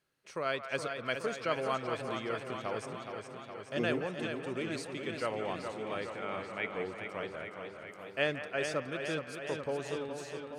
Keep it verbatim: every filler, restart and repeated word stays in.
tried, as a, my first Java one was in the year two thousand, and I wanted to really speak in Java one, so like uh, my goal to try that. And I submitted proposals